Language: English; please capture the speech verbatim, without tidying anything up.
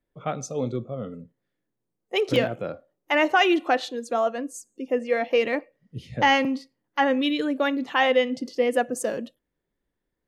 heart and soul into a poem. Thank Put you. It out there. And I thought you'd question its relevance because you're a hater. Yeah. And I'm immediately going to tie it into today's episode.